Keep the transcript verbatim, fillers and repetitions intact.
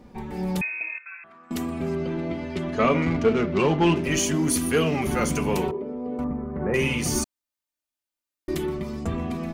Come to the Global Issues Film Festival, May